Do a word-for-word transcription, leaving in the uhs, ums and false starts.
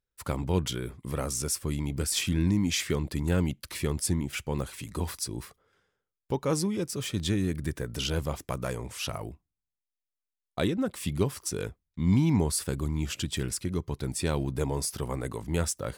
W Kambodży, wraz ze swoimi bezsilnymi świątyniami tkwiącymi w szponach figowców, pokazuje, co się dzieje, gdy te drzewa wpadają w szał. A jednak figowce, mimo swego niszczycielskiego potencjału demonstrowanego w miastach,